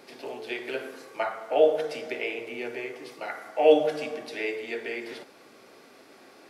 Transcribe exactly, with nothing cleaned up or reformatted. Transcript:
te ontwikkelen, maar ook type één diabetes, maar ook type twee diabetes.